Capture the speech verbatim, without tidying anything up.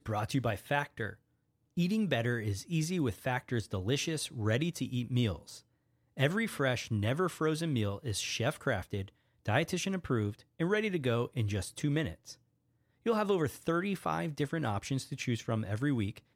Brought to you by Factor. Eating better is easy with Factor's delicious, ready-to-eat meals. Every fresh, never-frozen meal is chef-crafted, dietitian-approved, and ready to go in just two minutes. You'll have over thirty-five different options to choose from every week,